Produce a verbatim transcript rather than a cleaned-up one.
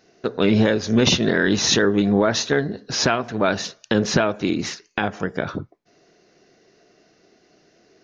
It presently has missionaries serving Western, Southwest and Southeast Africa.